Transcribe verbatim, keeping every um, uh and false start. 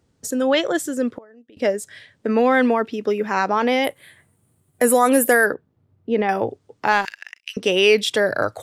And the wait list is important because the more and more people you have on it, as long as they're, you know, uh, engaged or, or